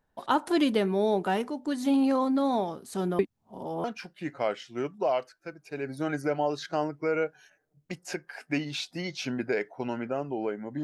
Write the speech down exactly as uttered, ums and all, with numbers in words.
Appリでも外国人用のそのo çok iyi karşılıyordu da artık tabii televizyon izleme alışkanlıkları bir tık değiştiği için bir de ekonomiden dolayı mı